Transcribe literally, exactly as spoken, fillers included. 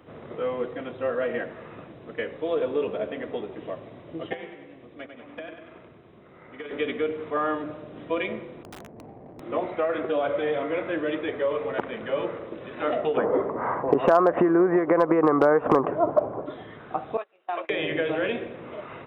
So it's going to start right here. Okay, pull it a little bit. I think I pulled it too far. Okay, let's make it ten. You guys get a good firm footing. Don't start until I say, I'm going to say ready, set, go, and when I say go, you start pulling. Hisham, if you lose, you're going to be an embarrassment. Okay, you guys ready?